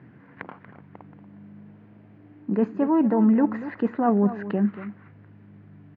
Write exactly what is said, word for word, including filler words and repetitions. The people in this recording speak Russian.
Гостевой дом «Люкс» в Кисловодске.